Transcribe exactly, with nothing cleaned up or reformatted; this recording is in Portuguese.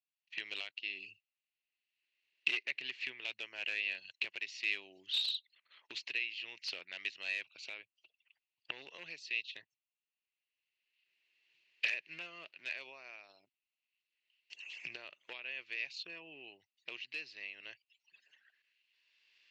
Filme lá que... É aquele filme lá do Homem-Aranha que apareceu os, os três juntos, ó, na mesma época, sabe? Um, um recente, né? É, não, é o, a, não, o Aranha Verso é o, é o de desenho, né?